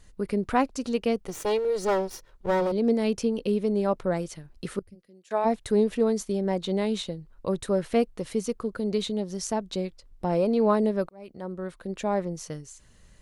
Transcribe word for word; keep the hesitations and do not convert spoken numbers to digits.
We can practically get the same results while eliminating even the operator, if we can contrive to influence the imagination or to affect the physical condition of the subject by any one of a great number of contrivances.